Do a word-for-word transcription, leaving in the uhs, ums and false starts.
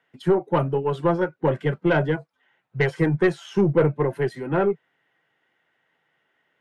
De hecho, cuando vos vas a cualquier playa, ves gente súper profesional